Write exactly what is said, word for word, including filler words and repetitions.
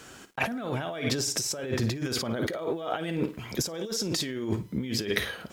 I don't know how I just decided to do this one. Oh, well, I mean, so I listen to music